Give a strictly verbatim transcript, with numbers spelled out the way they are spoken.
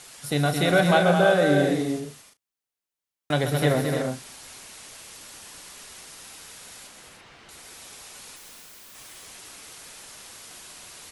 Si no sirves, mándala y... Bueno, que sí sirva, sirva.